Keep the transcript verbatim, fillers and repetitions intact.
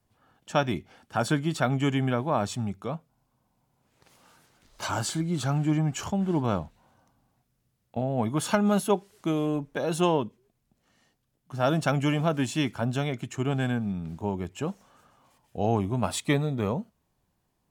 차디, 다슬기 장조림이라고 아십니까? 다슬기 장조림은 처음 들어봐요. 어, 이거 살만 쏙 그 빼서 그 다른 장조림 하듯이 간장에 이렇게 졸여내는 거겠죠? 어, 이거 맛있겠는데요?